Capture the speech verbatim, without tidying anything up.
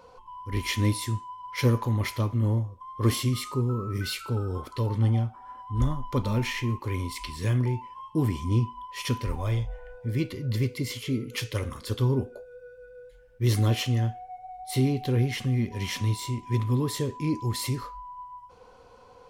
річницю широкомасштабного російського військового вторгнення на подальші українські землі у війні, що триває від дві тисячі чотирнадцятого року. Відзначення цієї трагічної річниці відбулося і у всіх